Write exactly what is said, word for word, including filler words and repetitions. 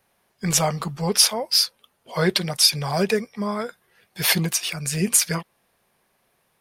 In seinem Geburtshaus, heute Nationaldenkmal, befindet sich ein sehenswerter